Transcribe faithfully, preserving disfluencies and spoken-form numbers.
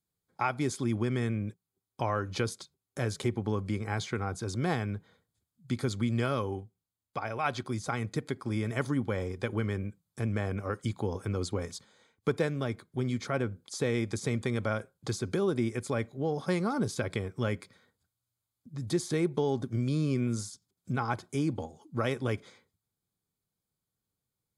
obviously women are just as capable of being astronauts as men because we know biologically, scientifically, in every way that women and men are equal in those ways. But then, like, when you try to say the same thing about disability, it's like, well, hang on a second. Like, disabled means not able, right? Like,